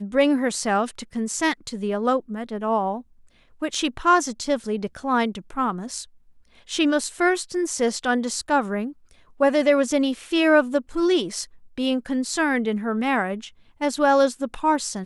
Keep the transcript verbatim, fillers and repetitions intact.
bring herself to consent to the elopement at all, which she positively declined to promise, she must first insist on discovering whether there was any fear of the police being concerned in her marriage, as well as the parson.